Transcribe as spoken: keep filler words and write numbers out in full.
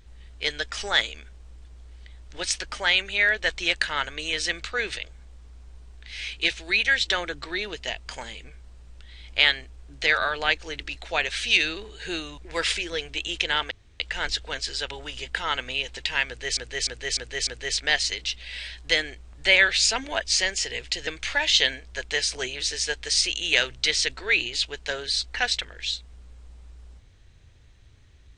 in the claim. What's the claim here? That the economy is improving. If readers don't agree with that claim, and there are likely to be quite a few who were feeling the economic consequences of a weak economy at the time of this of this of this of this of this message, then they're somewhat sensitive to the impression that this leaves is that the C E O disagrees with those customers.